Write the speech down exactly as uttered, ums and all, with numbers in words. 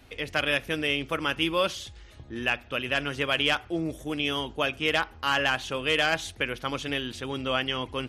esta redacción de informativos. La actualidad nos llevaría un junio cualquiera a las hogueras, pero estamos en el segundo año con